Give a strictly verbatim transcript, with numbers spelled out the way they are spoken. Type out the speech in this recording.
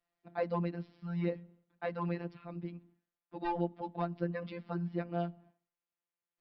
爱多美的事业，爱多美的产品。不过我不管怎样去分享啊，